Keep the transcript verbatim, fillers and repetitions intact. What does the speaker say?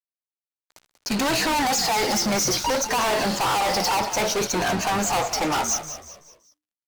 Die Durchführung ist verhältnismäßig kurz gehalten und verarbeitet hauptsächlich den Anfang des Hauptthemas.